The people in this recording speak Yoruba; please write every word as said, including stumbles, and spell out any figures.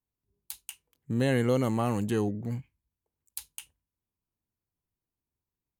Mẹ́rin lọ́nà márùn-ún jẹ́ ogún.